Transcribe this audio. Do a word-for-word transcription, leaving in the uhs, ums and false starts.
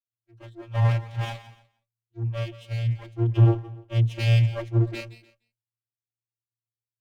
Because when I'm king, you may change what you do and change what you think.